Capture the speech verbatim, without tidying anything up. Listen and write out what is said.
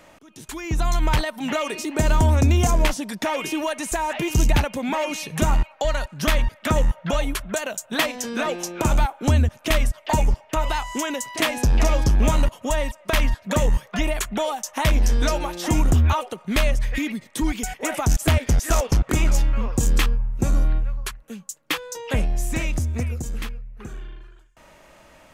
Put the squeeze on her, my left and bloated. She better on her knee, I want sugar coated. She want the side piece, we got a promotion. Drop, order, Drake, go. Boy, you better lay low. Pop out when the case over. Pop out when the case closed. Wonder where his face go. Get that boy, hey, low my shooter off the mess. He be tweaking if I say so, bitch. Nigga, six, nigga.